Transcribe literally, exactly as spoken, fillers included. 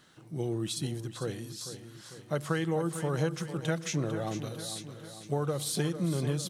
will receive the praise. I pray, Lord, for a hedge of protection around us. Ward off Satan and his